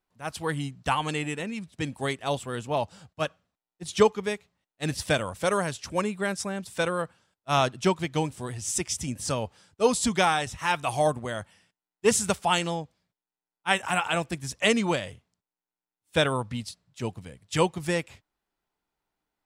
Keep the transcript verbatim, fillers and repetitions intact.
That's where he dominated, and he's been great elsewhere as well. But it's Djokovic and it's Federer. Federer has twenty Grand Slams. Federer, uh, Djokovic going for his sixteenth. So those two guys have the hardware. This is the final. I, I, I don't think there's any way Federer beats Djokovic. Djokovic,